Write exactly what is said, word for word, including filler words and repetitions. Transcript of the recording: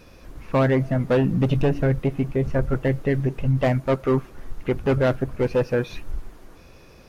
For example, digital certificates are protected within tamper-proof cryptographic processors.